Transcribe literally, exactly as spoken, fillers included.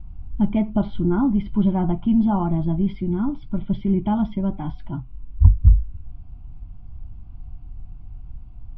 Aquest personal disposarà de quinze hores addicionals per facilitar la seva tasca.